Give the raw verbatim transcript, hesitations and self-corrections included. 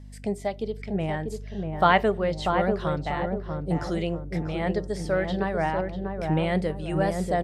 consecutive commands, five of which were in combat, including command of the surge in Iraq, command of U S